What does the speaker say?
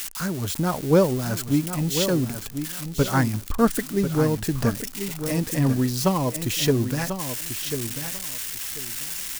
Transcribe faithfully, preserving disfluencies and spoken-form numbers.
I was not well last week and showed it, but I am perfectly well today and am resolved to show that.